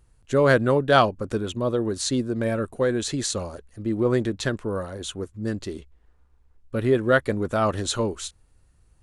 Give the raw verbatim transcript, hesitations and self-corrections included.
Joe had no doubt but that his mother would see the matter quite as he saw it and be willing to temporize with Minty, but he had reckoned without his host.